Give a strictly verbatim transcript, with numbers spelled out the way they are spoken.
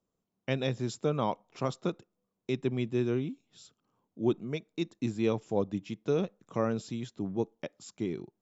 and as it turn out, trusted intermediaries would make it easier for digital currencies to work at scale